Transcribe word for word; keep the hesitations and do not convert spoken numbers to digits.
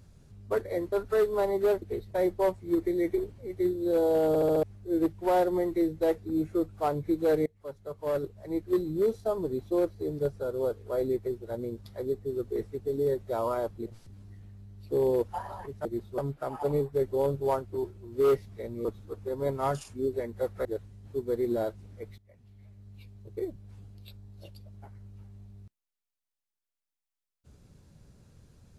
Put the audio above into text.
But enterprise manager, this type of utility, it is uh, requirement is that you should configure it first of all, and it will use some resource in the server while it is running, as it is a basically a Java application. So some companies, they don't want to waste any resource, so they may not use enterprise to very large extent. Okay.